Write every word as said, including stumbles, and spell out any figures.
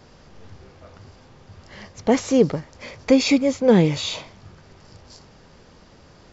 спасибо ты еще не знаешь